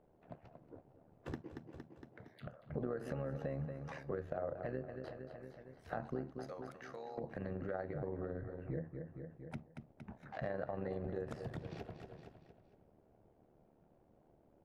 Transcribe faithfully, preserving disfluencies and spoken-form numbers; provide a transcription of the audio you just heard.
We'll do a similar thing with our edit, athlete, so control, and then drag it over here. And I'll name this